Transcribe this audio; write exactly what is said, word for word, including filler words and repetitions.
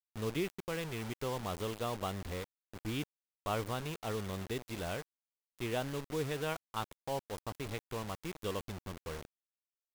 নদীৰ সিপাৰে নিৰ্মিত মাজলগাঁও বান্ধে বিড, পাৰভানী আৰু নন্দেদ জিলাৰ তিৰানব্বৈ হাজাৰ আঠশ পঁচাশী হেক্টৰ মাটিত জলসিঞ্চন কৰে।